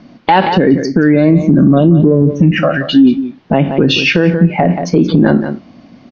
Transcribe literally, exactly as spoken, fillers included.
After experiencing a mind-blowing technology, Mike was sure he had taken an